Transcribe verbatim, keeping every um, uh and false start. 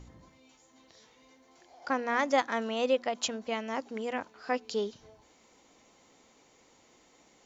канада америка чемпионат мира хоккей